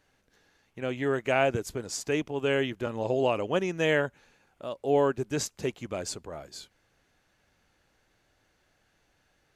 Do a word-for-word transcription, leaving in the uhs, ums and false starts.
you know, you're a guy that's been a staple there, you've done a whole lot of winning there, uh, or did this take you by surprise?